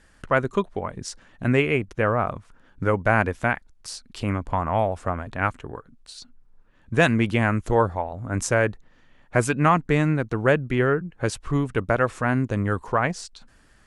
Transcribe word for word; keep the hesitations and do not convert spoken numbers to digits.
by the cook-boys, and they ate thereof, though bad effects came upon all from it afterwards. Then began Thorhall, and said, Has it not been that the Red Beard has proved a better friend than your Christ?